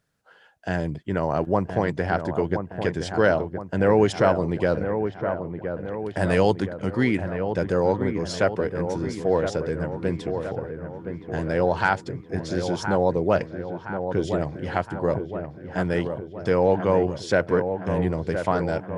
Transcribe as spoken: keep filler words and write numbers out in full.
And, you know, at one point and, they have know, to go get, get this grail, get, and they're always traveling together. And they're always traveling together. And, always and they all together. agreed and they all that they're all going to go separate into this forest that they've never been to before. And they all have to. It's just, just no other way. Because, you know, you have to grow. And they, they all go separate, and, you know, they find that